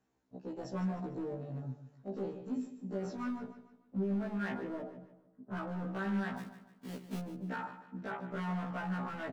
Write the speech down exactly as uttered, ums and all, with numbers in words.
Okay, there's one more to do only now. Okay, this there's one woman right with a uh, with a bun right, in, in dark dark brown bun up one right.